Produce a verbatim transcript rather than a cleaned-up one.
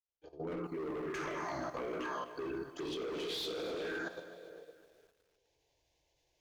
what you were talking about that deserves to sit there.